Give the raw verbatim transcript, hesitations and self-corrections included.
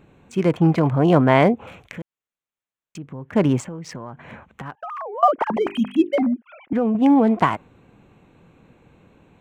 机的听众朋友们，可以博客里搜索打，用英文打。